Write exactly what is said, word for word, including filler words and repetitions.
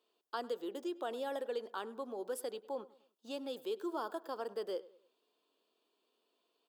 அந்த விடுதி பணியாளர்களின் அன்பும் உபசரிப்பும் என்னை வெகுவாக கவர்ந்தது.